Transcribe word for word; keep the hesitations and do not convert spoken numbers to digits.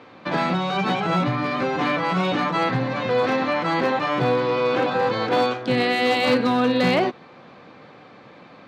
Και εγώ λέω